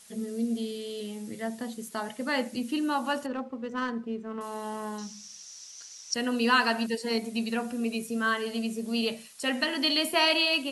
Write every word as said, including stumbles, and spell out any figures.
Quindi in realtà ci sta, perché poi i film a volte troppo pesanti sono... Cioè non mi va, capito? Cioè ti devi troppo immedesimare, devi seguire. Cioè il bello delle serie che